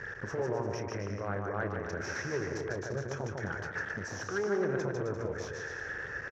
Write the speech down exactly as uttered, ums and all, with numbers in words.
Before long she came by riding at a furious pace on a tomcat and screaming at the top of her voice.